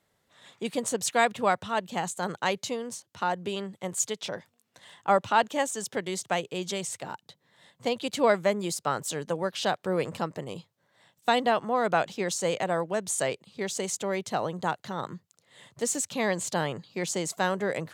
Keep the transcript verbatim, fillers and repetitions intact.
You can subscribe to our podcast on iTunes, Podbean, and Stitcher. Our podcast is produced by A J Scott. Thank you to our venue sponsor, the Workshop Brewing Company. Find out more about Hearsay at our website, hearsay storytelling dot com. This is Karen Stein, Hearsay's founder and